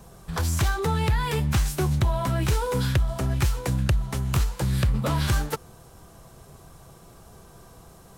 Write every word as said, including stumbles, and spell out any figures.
Вся моя рік з тобою. Багато